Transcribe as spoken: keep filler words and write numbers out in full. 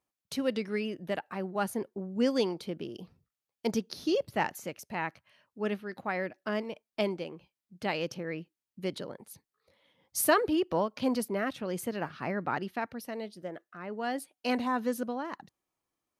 to a degree that I wasn't willing to be. And to keep that six pack would have required unending dietary vigilance. Some people can just naturally sit at a higher body fat percentage than I was and have visible abs.